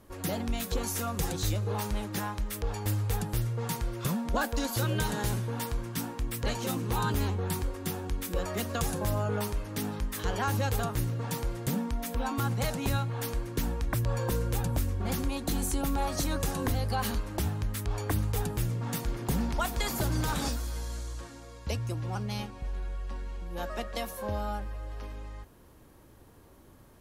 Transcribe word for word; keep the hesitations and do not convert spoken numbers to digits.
Let me just so my shit won't make up. What is your name? Take your money. You're beautiful. I love you though. You're my baby, oh. Let me kiss you, my shit won't make up. What is your name? Take your money. You're beautiful.